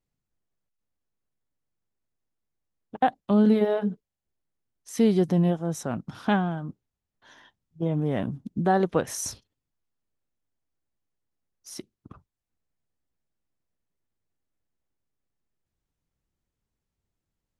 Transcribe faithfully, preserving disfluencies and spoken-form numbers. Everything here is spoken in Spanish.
Ah, un líder. Sí, yo tenía razón. Ja, bien, bien. Dale pues. Sí.